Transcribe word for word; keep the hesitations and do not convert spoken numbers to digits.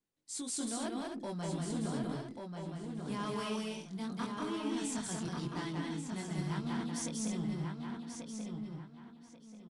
Susunod o malunod o malunod. Yahweh, nang ako'y nasa kagitan na nananangin sa inyo.